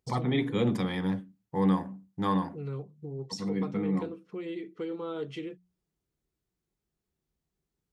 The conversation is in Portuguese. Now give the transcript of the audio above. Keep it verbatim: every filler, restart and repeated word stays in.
Psicopata americano também, né? Ou não? Não, não. Não, o Psicopata Psicopata americano não. americano foi, foi uma dire...